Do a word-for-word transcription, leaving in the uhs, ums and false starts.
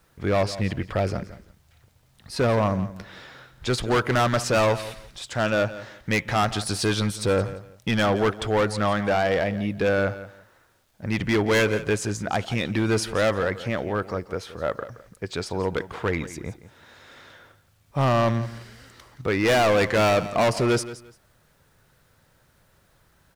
we also need to be present. So um, just working on myself, just trying to make conscious decisions to, you know, work towards knowing that I, I need to, I need to be aware that this is, I can't do this forever. I can't work like this forever. It's just a little bit crazy. Um, but yeah, like uh, also this